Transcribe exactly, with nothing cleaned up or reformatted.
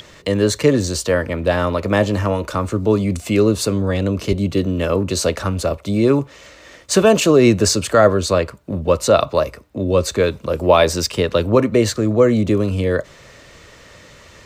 And this kid is just staring him down. Like, imagine how uncomfortable you'd feel if some random kid you didn't know just, like, comes up to you. So eventually the subscriber's like, what's up? Like, what's good? Like, why is this kid? Like, what basically, what are you doing here?